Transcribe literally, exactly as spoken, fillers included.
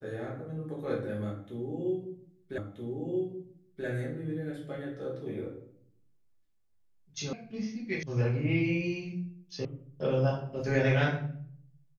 Ya cambiando un poco de tema, ¿tú, pla- tú planeas vivir en España toda tu vida? Yo al principio, pues de aquí, sí, la verdad, no te voy a negar.